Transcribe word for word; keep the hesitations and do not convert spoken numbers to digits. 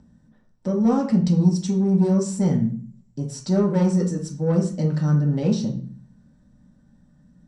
The law continues to reveal sin. It still raises its voice in condemnation.